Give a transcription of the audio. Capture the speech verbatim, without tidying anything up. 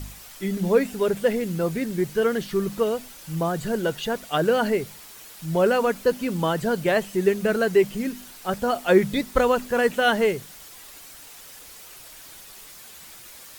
इनव्हॉइसवरचं हे नवीन वितरण शुल्क माझ्या लक्षात आलं आहे. मला वाटतं की माझ्या गॅस सिलेंडरला देखील आता ऐटीत प्रवास करायचा आहे.